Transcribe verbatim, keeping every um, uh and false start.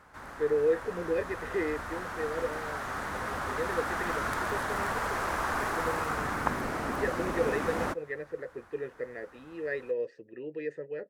pero es como un lugar que te tienes que llevar a enseñarle a la gente que participa con eso. Es como un... Y asumo que por ahí también como que nacen las culturas alternativas y los subgrupos y esas weas.